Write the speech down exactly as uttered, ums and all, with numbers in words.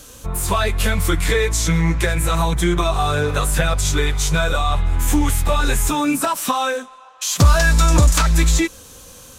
Zweikämpfe, Grätschen, Gänsehaut überall. Das Herz schlägt schneller, Fußball ist unser Fall. Schwalbe und Taktik schießt.